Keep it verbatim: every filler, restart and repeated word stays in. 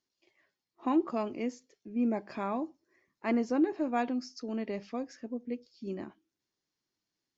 Hongkong ist, wie Macau, eine Sonderverwaltungszone der Volksrepublik China.